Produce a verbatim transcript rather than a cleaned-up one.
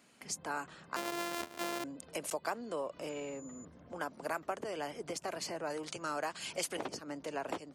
que está enfocando eh, una gran parte de, la, de esta reserva de última hora es precisamente la reciente